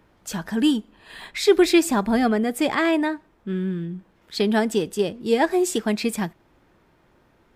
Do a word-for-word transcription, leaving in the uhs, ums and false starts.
巧克力是不是小朋友们的最爱呢？嗯，神床姐姐也很喜欢吃巧克力。